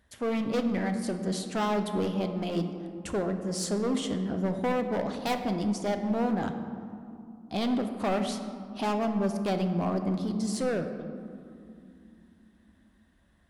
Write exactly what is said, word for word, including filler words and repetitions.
for in ignorance of the strides we had made toward the solution of the horrible happenings at Mona. And, of course, Helen was getting more than he deserved.